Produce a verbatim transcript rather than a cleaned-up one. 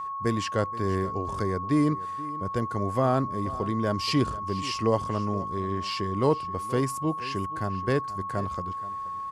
בלשכת עורכי הדין, ואתם כמובן יכולים להמשיך ולשלוח לנו שאלות בפייסבוק של כאן ב' וכאן חדשות.